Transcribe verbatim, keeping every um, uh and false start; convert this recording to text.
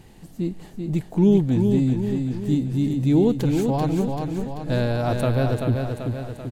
de, de clubes, de, de, de, de outras formas, é, através da